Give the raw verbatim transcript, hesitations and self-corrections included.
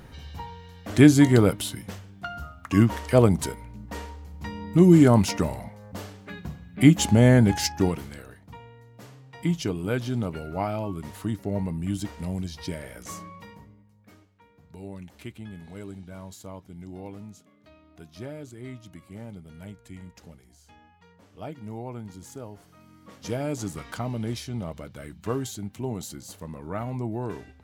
Dizzy Gillespie, Duke Ellington, Louis Armstrong, each man extraordinary, each a legend of a wild and free form of music known as jazz. Born kicking and wailing down south in New Orleans, the jazz age began in the nineteen twenties. Like New Orleans itself, jazz is a combination of a diverse influences from around the world